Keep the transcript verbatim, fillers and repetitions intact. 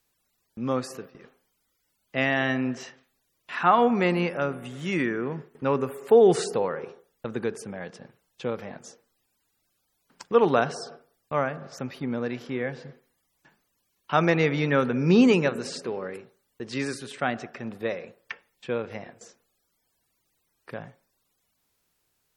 Most of you. And how many of you know the full story of the Good Samaritan? Show of hands. A little less. All right, some humility here. How many of you know the meaning of the story that Jesus was trying to convey? Show of hands. Okay.